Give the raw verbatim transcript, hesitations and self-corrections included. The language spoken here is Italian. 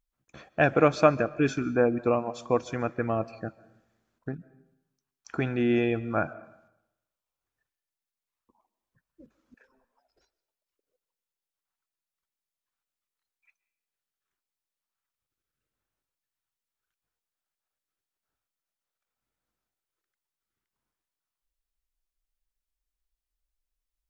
Eh, però Sante ha preso il debito l'anno scorso in matematica. Quindi, quindi, beh,